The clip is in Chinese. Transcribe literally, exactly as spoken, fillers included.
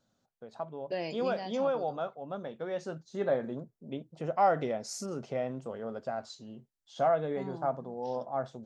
对，差不多。对，因为因为我们我们每个月是积累零零就是二点四天左右的假期，十二个月就差不多二十五